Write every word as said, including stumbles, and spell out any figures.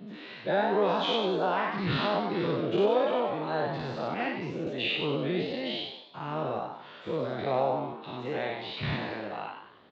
Dann du hast schon gesagt, die haben ihre Bedeutung im Alten Testament, die sind nicht unwichtig, aber für unseren Glauben haben sie eigentlich keine Relevanz.